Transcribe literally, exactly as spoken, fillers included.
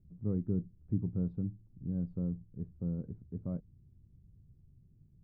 very good people person. Yeah, so if uh, if if I